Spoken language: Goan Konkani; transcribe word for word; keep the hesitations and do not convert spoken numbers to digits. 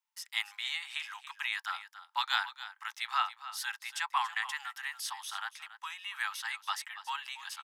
एनबीए ही लोकप्रियता, पगार, प्रतिभा, सर्तीच्या पावंड्याचे नदरेन संवसारातली पहिली व्यावसायिक बास्केटबॉल लीग आसा.